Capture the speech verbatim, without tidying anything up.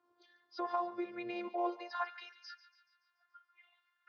So how will we name all these hurricanes?